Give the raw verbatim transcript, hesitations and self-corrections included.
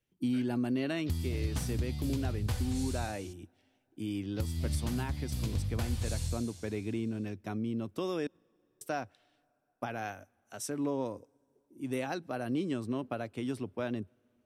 Y la manera en que se ve como una aventura y, y los personajes con los que va interactuando Peregrino en el camino, todo está para hacerlo ideal para niños, ¿no? Para que ellos lo puedan entender